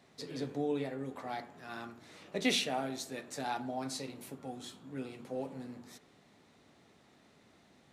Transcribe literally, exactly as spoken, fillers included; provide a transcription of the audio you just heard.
He's a ball, he had a real crack. Um, it just shows that uh, mindset in football is really important. And